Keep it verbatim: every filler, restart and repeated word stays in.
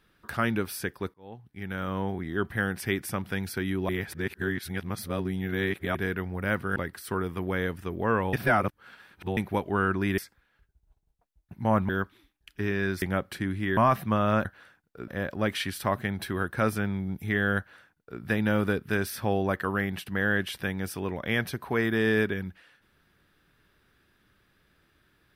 kind of cyclical. You know, your parents hate something, so you like they hear you sing it must have it and whatever, like sort of the way of the world. I think what we're leading on here is up to here. Mothma, like she's talking to her cousin here, they know that this whole like arranged marriage thing is a little antiquated, and